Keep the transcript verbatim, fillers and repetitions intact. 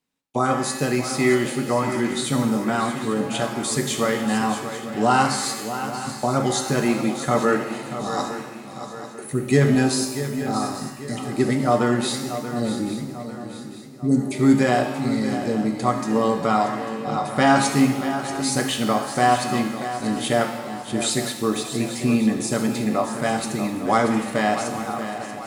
Bible study series. We're going through the Sermon on the Mount. We're in chapter six right now. Last Bible study we covered uh, forgiveness uh, and forgiving others. And we went through that, and then we talked a little about uh, fasting, a section about fasting in chapter six, verse eighteen and seventeen about fasting and why we fast and how